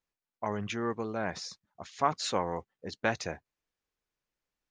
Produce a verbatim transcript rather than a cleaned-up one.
are endurable less, a fat sorrow is better.